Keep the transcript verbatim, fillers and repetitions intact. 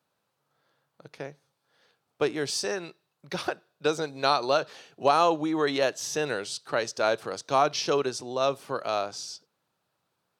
Okay? But your sin, God doesn't not love. While we were yet sinners, Christ died for us. God showed his love for us